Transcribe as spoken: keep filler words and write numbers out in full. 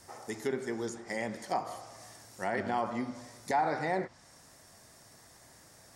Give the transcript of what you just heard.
They could if it was handcuffed, right? Mm-hmm. Now, if you got a hand